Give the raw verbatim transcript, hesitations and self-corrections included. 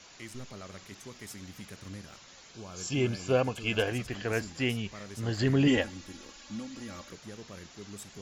Es la palabra quechua que significa tronera. Семь самых ядовитых растений на Земле.